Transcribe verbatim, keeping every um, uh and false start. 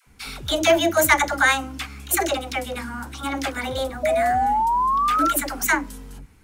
Interview ko sa katungkuan. Isang tinag-interview na ho. Hinga lang itong Marilyn o ganang mungkin sa itong usap.